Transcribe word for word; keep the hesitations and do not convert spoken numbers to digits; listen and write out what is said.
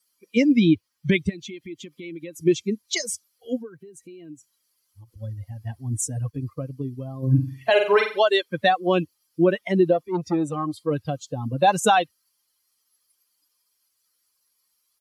in the Big Ten championship game against Michigan, just over his hands. Oh boy, they had that one set up incredibly well and had a great what if if that one would have ended up into his arms for a touchdown. But that aside,